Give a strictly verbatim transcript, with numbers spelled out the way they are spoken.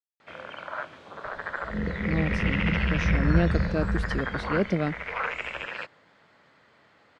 Молодцы, это хорошо. Меня как-то отпустило после этого.